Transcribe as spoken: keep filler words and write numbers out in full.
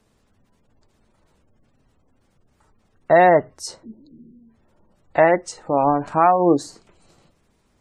H H for house.